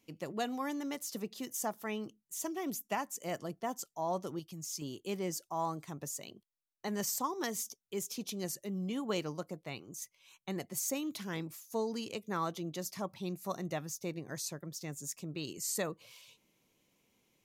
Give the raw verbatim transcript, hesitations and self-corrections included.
that when we're in the midst of acute suffering, sometimes that's it. Like that's all that we can see. It is all encompassing. And the psalmist is teaching us a new way to look at things, and at the same time, fully acknowledging just how painful and devastating our circumstances can be. So